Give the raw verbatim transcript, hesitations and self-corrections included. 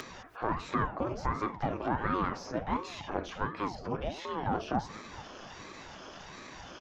Choć do konca septembra maja słybić, hač wulke zbudiši nošost.